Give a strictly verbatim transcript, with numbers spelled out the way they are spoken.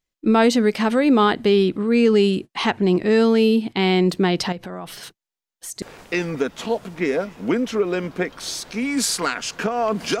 Motor recovery might be really happening early and may taper off. In the Top Gear Winter Olympics ski slash car